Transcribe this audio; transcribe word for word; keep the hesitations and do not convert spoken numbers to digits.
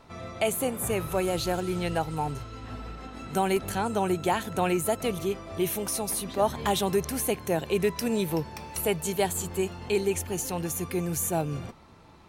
S N C F Voyageurs Ligne Normande. Dans les trains, dans les gares, dans les ateliers, les fonctions support, agents de tout secteur et de tout niveau. Cette diversité est l'expression de ce que nous sommes.